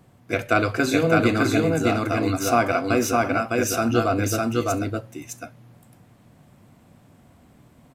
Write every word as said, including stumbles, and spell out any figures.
Per tale occasione, per tale viene, occasione organizzata viene organizzata una sagra paesana per San Giovanni, San Giovanni Battista.